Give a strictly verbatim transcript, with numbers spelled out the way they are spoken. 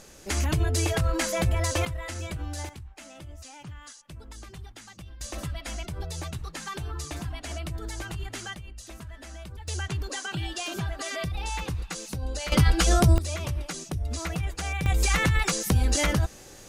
Cama tú y yo vamos a hacer que la tierra tiemble. Me dice acá. Tú estás pa' mí, yo estoy pa' ti. Tú sabes, bebé, tú estás pa' mí. Tú sabes, bebé, tú estás pa' mí, yo estoy pa' ti. Tú sabes, bebé, yo estoy pa' ti, tú estás pa' mí. Tú sabes, bebé, sube la music. Muy especial, siempre lo